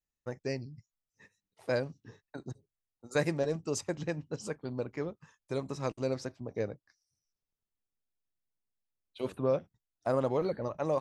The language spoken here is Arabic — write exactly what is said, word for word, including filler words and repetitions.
تاني. فاهم؟ زي ما نمت وصحيت تلاقي نفسك في المركبة، تنام تصحى تلاقي نفسك في مكانك. شفت بقى؟ انا انا بقول لك، انا انا لو